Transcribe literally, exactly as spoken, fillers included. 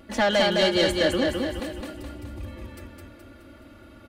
చాలా ఎంజాయ్ చేస్తారు.